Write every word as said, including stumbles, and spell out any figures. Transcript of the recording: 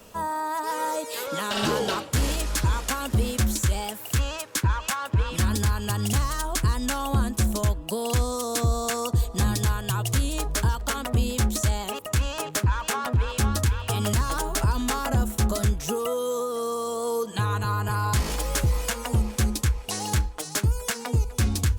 Na na na peep, I can't peep safe. Na na na now, I no want to forgo. Na na na peep, I can't peep safe. And now I'm out of control. Na na na.